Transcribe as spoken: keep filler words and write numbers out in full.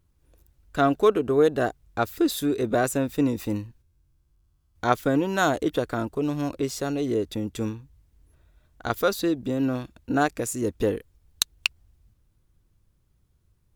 Kanko dodow da afasu ebiasa mfinimfin. Afaanu no a etwa kanko no ho ehyia no yɛ tuntum. Afasu ebien no n'akɛse yɛ pɛr.